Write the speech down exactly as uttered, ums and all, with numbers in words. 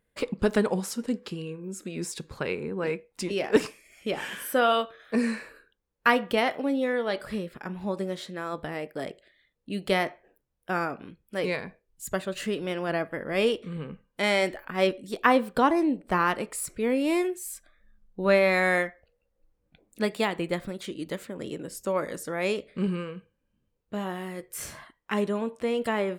Okay, but then also the games we used to play, like, do you- yeah, yeah. So I get when you're like, okay, if I'm holding a Chanel bag, like, you get, um, like, yeah. special treatment, whatever, right? Mm-hmm. And I, I've gotten that experience where, like, yeah, they definitely treat you differently in the stores, right? Mm-hmm. But I don't think I've